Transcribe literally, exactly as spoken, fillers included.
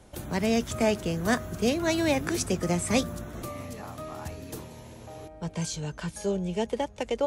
わら焼き体験は電話予約してください。私はカツオ苦手だったけど